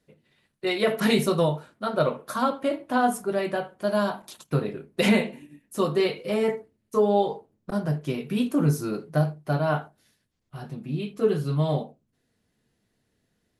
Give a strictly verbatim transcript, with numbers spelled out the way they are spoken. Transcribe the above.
で、やっぱりその、なんだろう、カーペンターズぐらいだったら聞き取れる。で、そうで、えーっと、なんだっけ、ビートルズだったら、あ、でもビートルズも、